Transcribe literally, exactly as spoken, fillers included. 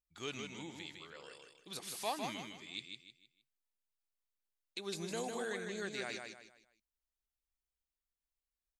good movie, really. It was a fun movie. It was nowhere near the idea.